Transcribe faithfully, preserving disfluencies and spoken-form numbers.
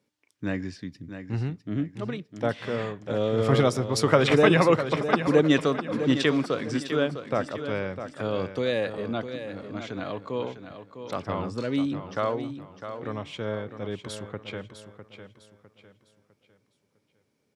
Neexistující. Neexistující. Mm-hmm. Dobrý. Tak, tak doufám, že nás posloucháte, že paní Havelka. Bude mě to k něčemu, co existuje. Tak a to je... To je jednak naše nealko. Přátelé na zdraví. Čau. Pro naše tady posluchače.